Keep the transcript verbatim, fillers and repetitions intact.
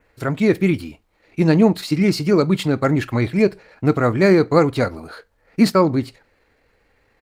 Фрамке впереди, и на нем в седле сидел обычно парнишка моих лет, направляя пару тягловых. И, стал быть,